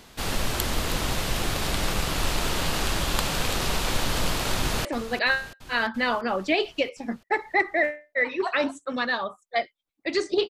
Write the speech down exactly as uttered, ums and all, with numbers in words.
I was like, uh, uh, no, no, Jake gets her. You find someone else. But it just, he,